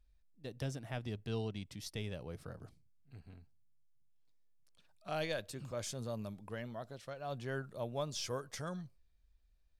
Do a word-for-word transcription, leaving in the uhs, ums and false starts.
that doesn't have the ability to stay that way forever. Mm-hmm. I got two questions on the grain markets right now, Jared. Uh, one's short term.